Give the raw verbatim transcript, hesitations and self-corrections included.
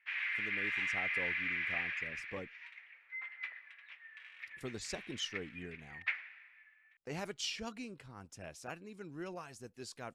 for the Nathan's Hot Dog Eating Contest. But for the second straight year now, they have a chugging contest. I didn't even realize that this got